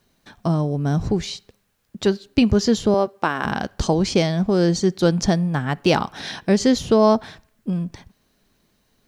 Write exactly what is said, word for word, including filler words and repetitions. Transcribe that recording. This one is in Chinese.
呃，我们互就并不是说把头衔或者是尊称拿掉，而是说嗯，